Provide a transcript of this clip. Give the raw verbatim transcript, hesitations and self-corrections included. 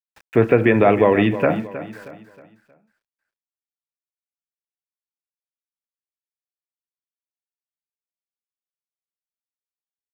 ¿Tú estás viendo algo ahorita?